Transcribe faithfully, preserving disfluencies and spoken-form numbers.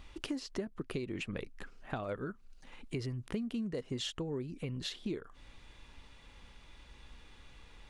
His deprecators make, however, is in thinking that his story ends here.